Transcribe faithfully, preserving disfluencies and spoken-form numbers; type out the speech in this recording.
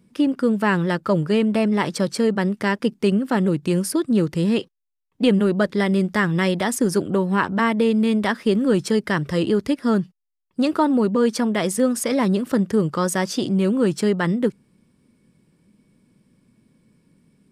Kim Cương Vàng là cổng game đem lại trò chơi bắn cá kịch tính và nổi tiếng suốt nhiều thế hệ. Điểm nổi bật là nền tảng này đã sử dụng đồ họa ba D nên đã khiến người chơi cảm thấy yêu thích hơn. Những con mồi bơi trong đại dương sẽ là những phần thưởng có giá trị nếu người chơi bắn được.